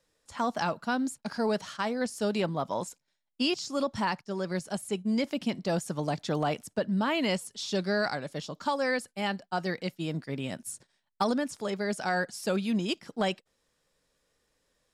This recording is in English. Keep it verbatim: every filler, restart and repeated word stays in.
health outcomes occur with higher sodium levels. Each little pack delivers a significant dose of electrolytes, but minus sugar, artificial colors, and other iffy ingredients. Element's flavors are so unique, like